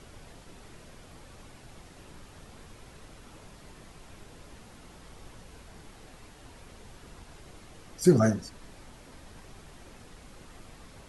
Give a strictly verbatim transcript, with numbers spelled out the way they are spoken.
Silêncio.